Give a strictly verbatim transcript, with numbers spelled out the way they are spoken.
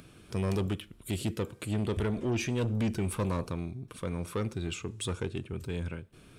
Это надо быть каким-то, каким-то прям очень отбитым фанатом Final Fantasy, чтобы захотеть в это играть.